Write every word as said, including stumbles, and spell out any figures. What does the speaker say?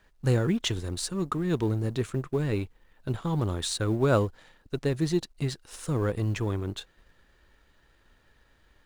They are each of them so agreeable in their different way, and harmonize so well, that their visit is thorough enjoyment.